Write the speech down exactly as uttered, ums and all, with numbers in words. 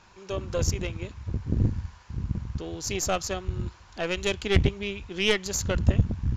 तो हम दस ही देंगे। तो उसी हिसाब से हम एवेंजर की रेटिंग भी रीएडजस्ट करते हैं।